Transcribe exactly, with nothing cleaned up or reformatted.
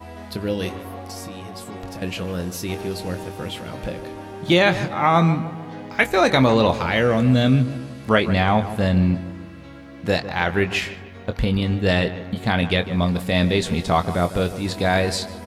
to really see his full potential and see if he was worth the first round pick. Yeah, um, I feel like I'm a little higher on them right, right now, now than the average opinion that you kind of get among the fan base when you talk about both these guys.